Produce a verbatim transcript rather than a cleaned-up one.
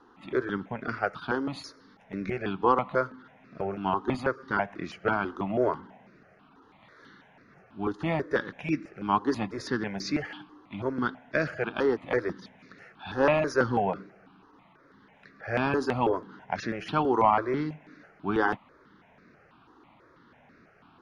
تقري لما أحد خامس إنجيل البركة أو المعجزة بتاعت إشباع الجموع، وفيها تأكيد المعجزة دي السيد المسيح هم آخر آية اتقالت هذا هو هذا هو، عشان يشاوروا عليه ويعني